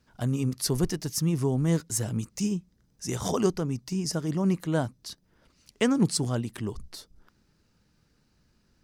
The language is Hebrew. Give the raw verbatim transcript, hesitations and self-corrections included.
אני צובט את עצמי ואומר, זה אמיתי? זה יכול להיות אמיתי? זה הרי לא נקלט. אין לנו צורה לקלוט.